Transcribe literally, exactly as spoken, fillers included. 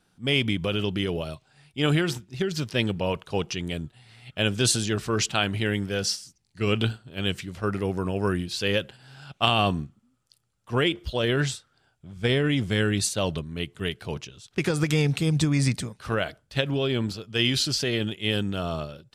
Maybe, but it'll be a while. You know, here's here's the thing about coaching, and and if this is your first time hearing this, good. And if you've heard it over and over, you say it. Um, great players very, very seldom make great coaches. Because the game came too easy to them. Correct. Ted Williams, they used to say in, in uh,